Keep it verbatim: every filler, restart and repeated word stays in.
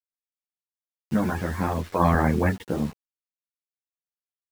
No matter how far I went, though,